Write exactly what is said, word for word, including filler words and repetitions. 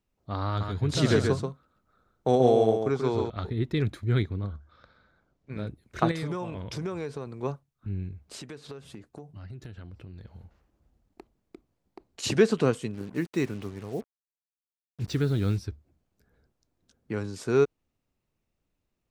아 그 아 혼자 하는 거예요? 집에서? 어어어 그래서 아 그 일 대 일은 두 명이구나. 난 음. 아 두 플레이어가 명 두 어 명이서 하는 거야? 음. 집에서도 할 수 있고? 아 힌트를 잘못 줬네요. 집에서도 할 수 있는 일 대 일 운동이라고? 집에서 연습. 연습.